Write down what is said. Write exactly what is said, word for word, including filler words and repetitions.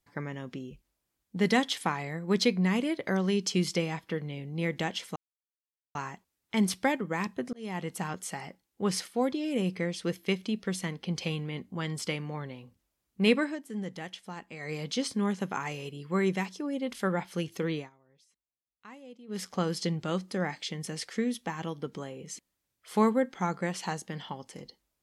Sacramento Bee. The Dutch Fire, which ignited early Tuesday afternoon near Dutch Flat and spread rapidly at its outset, was forty-eight acres with fifty percent containment Wednesday morning. Neighborhoods in the Dutch Flat area just north of I eighty were evacuated for roughly three hours. I eighty was closed in both directions as crews battled the blaze. Forward progress has been halted.